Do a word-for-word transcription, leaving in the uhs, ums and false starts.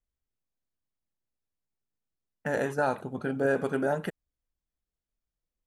Eh, esatto, potrebbe, potrebbe anche